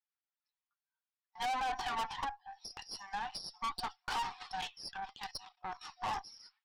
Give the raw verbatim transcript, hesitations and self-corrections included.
No matter what happens, it's a nice vote of confidence you're getting from us.